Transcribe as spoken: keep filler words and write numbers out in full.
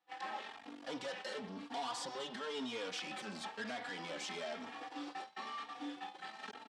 and get an awesomely green Yoshi, because, or not green Yoshi, um,